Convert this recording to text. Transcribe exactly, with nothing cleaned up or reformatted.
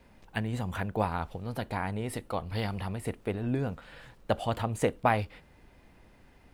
อันนี้สำคัญกว่าผมต้องจัดการอันนี้เสร็จก่อนพยายามทำให้เสร็จเป็นเรื่องแต่พอทำเสร็จไป